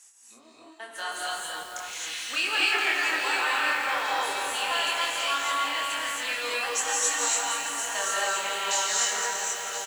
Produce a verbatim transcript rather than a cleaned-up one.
That's awesome. We would prefer to see what wonderful leave us a comment as a review.